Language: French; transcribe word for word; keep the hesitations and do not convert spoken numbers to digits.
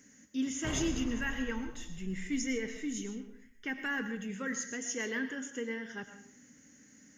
Il s'agit d'une variante d'une fusée à fusion capable du vol spatial interstellaire rapide.